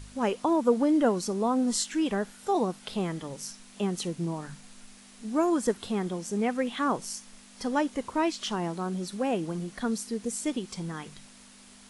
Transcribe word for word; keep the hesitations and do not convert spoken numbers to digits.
"Why, all the windows along the street are full of candles," answered Nora. "Rows of candles in every house, to light the Christ child on his way when he comes through the city tonight."